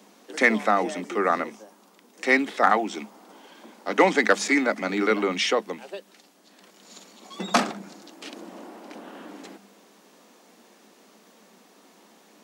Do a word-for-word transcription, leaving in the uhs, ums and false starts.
ten thousand per annum. ten thousand. I don't think I've seen that many, let alone shot them.